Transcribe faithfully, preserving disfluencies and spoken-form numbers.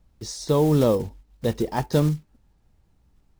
is so low that the atom